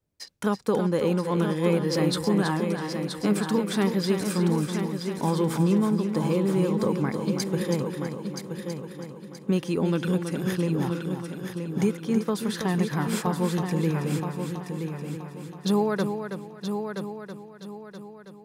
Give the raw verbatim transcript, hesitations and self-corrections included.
trapte om de een of andere reden zijn schoenen uit en vertrok zijn gezicht vermoeid, alsof niemand op de hele wereld ook maar iets begreep. Mickey onderdrukte een glimlach. Dit kind was waarschijnlijk haar favoriete leerling. Ze hoorde, ze hoorde, ze hoorde, ze hoorde.